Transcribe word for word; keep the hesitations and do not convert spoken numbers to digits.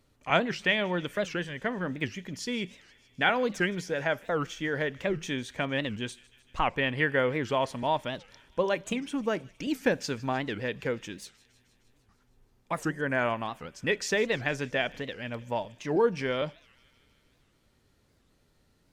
I understand where the frustration is coming from, because you can see not only teams that have first-year head coaches come in and just pop in, here go, here's awesome offense, but like teams with like defensive-minded head coaches are figuring out on offense. Nick Saban has adapted and evolved. Georgia